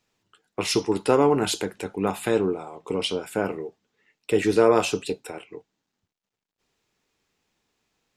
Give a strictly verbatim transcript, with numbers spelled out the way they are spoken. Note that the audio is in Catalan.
El suportava una espectacular fèrula o crossa de ferro que ajudava a subjectar-lo.